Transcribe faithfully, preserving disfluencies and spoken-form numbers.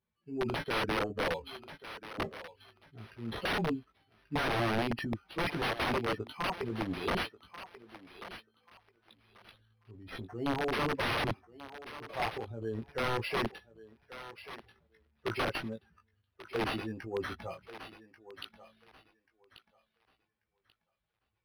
we'll just start the old bellows. Now, to install them, now we need to, first of all, find where the top of the boot is. There'll be some green holes on the bottom. The top will have an arrow-shaped projection that faces in towards the top.